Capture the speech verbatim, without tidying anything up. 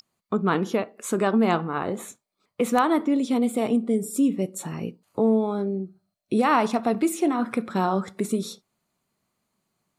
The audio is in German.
und manche sogar mehrmals. Es war natürlich eine sehr intensive Zeit und ja, ich habe ein bisschen auch gebraucht, bis ich